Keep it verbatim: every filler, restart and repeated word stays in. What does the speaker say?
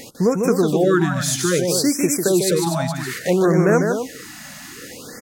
Look to the Lord in His strength. Seek His face always. And remember